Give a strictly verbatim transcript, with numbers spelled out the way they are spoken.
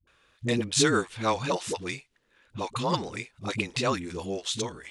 and observe how healthily, how calmly I can tell you the whole story.